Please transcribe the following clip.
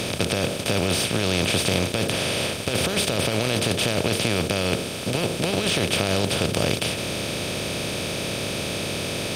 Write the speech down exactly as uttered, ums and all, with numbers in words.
but that, that was really interesting. But but first off, I wanted to chat with you about what what was your childhood like?